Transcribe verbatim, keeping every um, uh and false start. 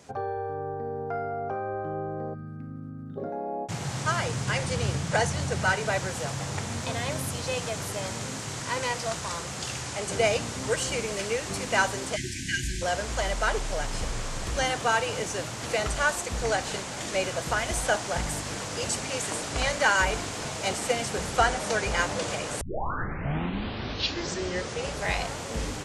Hi, I'm Janine, President of Body by Brazil. And I'm C J Gibson. I'm Angela Fong. And today, we're shooting the new two thousand ten to two thousand eleven Planet Body collection. Planet Body is a fantastic collection made of the finest Sufflex. Each piece is hand-dyed and finished with fun and flirty appliques. Choosing your favorite.